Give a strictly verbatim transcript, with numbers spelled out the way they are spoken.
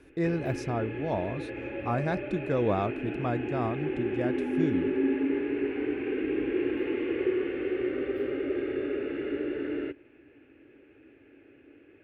Ill as I was, I had to go out with my gun to get food.